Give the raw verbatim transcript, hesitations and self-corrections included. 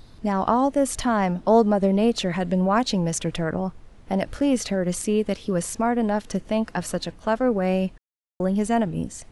Now all this time, Old Mother Nature had been watching Mister Turtle, and it pleased her to see that he was smart enough to think of such a clever way of killing his enemies.